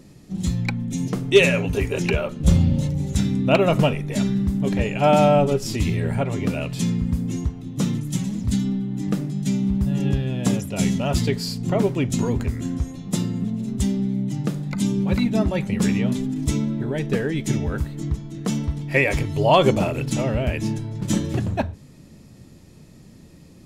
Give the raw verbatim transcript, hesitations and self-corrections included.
Yeah, we'll take that job. Not enough money, damn. Okay, uh, let's see here. How do I get out? Uh, diagnostics, probably broken. Why do you not like me, radio? You're right there, you can work. Hey, I can blog about it, alright.